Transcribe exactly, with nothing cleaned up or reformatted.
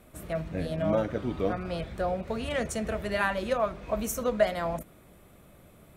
Ostia un pochino. Eh, manca tutto? Ammetto, un pochino il centro federale. Io ho vissuto bene a Ostia.